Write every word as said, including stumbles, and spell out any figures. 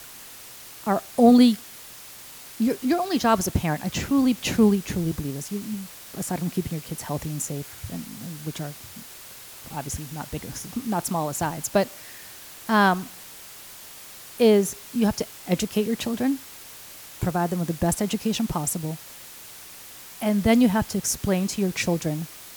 are only, your your only job as a parent, I truly, truly, truly believe this, you, you, aside from keeping your kids healthy and safe, and, and which are obviously not big, not small asides, but um, is you have to educate your children, provide them with the best education possible, and then you have to explain to your children